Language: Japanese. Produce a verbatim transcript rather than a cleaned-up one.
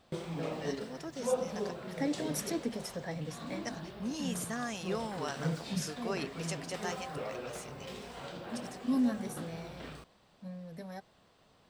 えっと、ことですね、なんか、ふたりともちっちゃい時はちょっと大変でしたね。なんかに、さん、よんはなんかもうすごいめちゃくちゃ大変とか言いますよね。ちょっとそうなんですね。うん、でもやっ